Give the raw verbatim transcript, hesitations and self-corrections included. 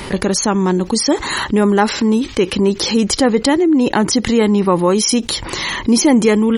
araka raha samy manana kosa ny amin'ny lafiny teknika hiditra avy hatrany amin'ny antsipriany vaovao isika nisy andian'olona